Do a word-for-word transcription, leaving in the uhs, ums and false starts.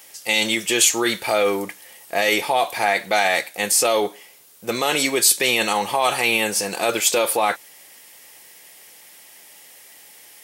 and you've just repoed a hot pack back. And so the money you would spend on hot hands and other stuff like